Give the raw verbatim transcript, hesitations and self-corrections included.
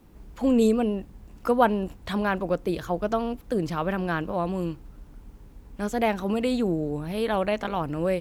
พรุ่งนี้มันก็วันทำงานปกติเขาก็ต้องตื่นเช้าไปทำงานเพราะว่ามึงนักแสดงเขาไม่ได้อยู่ให้เราได้ตลอดนะเว้ย